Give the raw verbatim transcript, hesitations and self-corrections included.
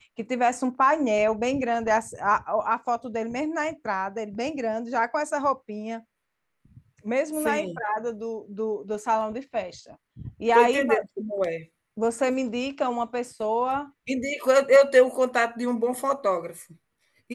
que tivesse um painel bem grande, a, a, a foto dele mesmo na entrada, ele bem grande, já com essa roupinha, mesmo Sim. na entrada do, do, do salão de festa. E Tô aí como é. Você me indica uma pessoa... Indico, eu, eu tenho o contato de um bom fotógrafo.